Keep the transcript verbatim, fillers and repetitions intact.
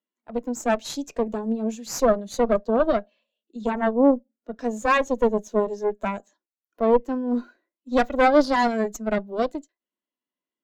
об этом сообщить, когда у меня уже все, ну все готово, и я могу показать вот этот свой результат. Поэтому я продолжала над этим работать.